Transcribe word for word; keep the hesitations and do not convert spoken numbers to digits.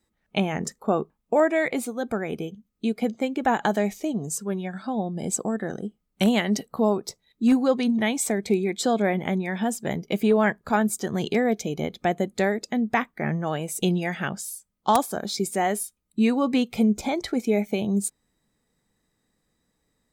And, quote, order is liberating. You can think about other things when your home is orderly. And, quote, you will be nicer to your children and your husband if you aren't constantly irritated by the dirt and background noise in your house. Also, she says, you will be content with your things